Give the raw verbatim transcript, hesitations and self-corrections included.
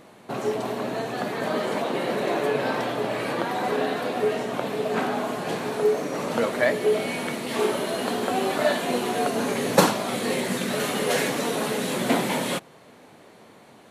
You okay?